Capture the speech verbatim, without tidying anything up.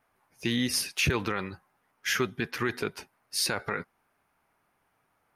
These children should be treated separately.